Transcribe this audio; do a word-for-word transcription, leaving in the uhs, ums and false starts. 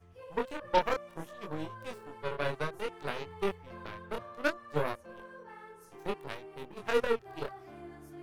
मुझे बहुत खुशी हुई कि सुपरवाइजर ने क्लाइंट के फीडबैक पर तुरंत जवाब दिया। उसने क्लाइंट ने भी हाईलाइट किया